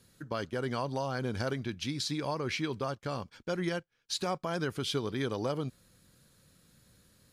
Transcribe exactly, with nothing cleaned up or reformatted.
by getting online and heading to G C Auto Shield dot com. Better yet, stop by their facility at eleven